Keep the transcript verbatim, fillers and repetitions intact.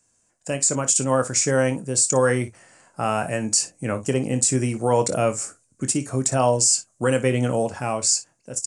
Thanks so much to Nora for sharing this story uh, and, you know, getting into the world of boutique hotels, renovating an old house. That's